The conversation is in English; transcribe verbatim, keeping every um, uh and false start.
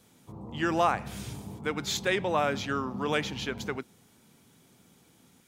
your life, that would stabilize your relationships, that would